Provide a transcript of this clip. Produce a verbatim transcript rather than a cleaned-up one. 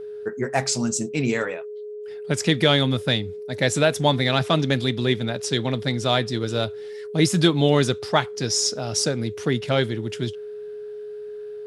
your excellence in any area. Let's keep going on the theme. Okay, so that's one thing. And I fundamentally believe in that too. One of the things I do as a, I used to do it more as a practice, uh, certainly pre-COVID, which was